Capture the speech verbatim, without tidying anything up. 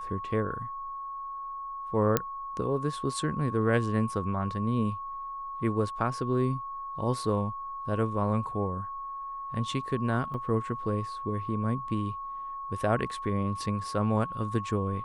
her terror. For though this was certainly the residence of Montagny, it was possibly also that of Valancourt, and she could not approach a place where he might be without experiencing somewhat of the joy